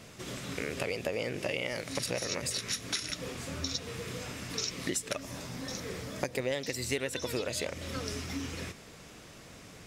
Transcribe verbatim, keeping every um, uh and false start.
Está bien, está bien, está bien. Vamos a agarrar nuestro. Listo. Para que vean que sí sirve esta configuración.